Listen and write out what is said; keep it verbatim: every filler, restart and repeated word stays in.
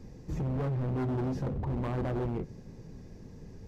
Singham handy lady सबको मार डालेंगे।